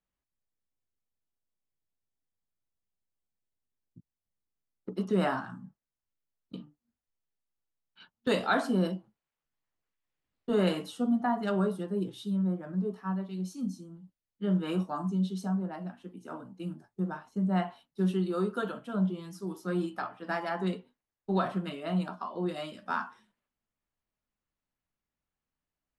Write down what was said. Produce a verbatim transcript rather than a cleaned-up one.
对对啊，对，而且对，说明大家，我也觉得也是因为人们对它的这个信心，认为黄金是相对来讲是比较稳定的，对吧？现在就是由于各种政治因素，所以导致大家对不管是美元也好，欧元也罢，